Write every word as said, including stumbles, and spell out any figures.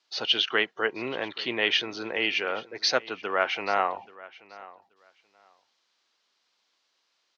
such as Great Britain and key nations in Asia, accepted the rationale.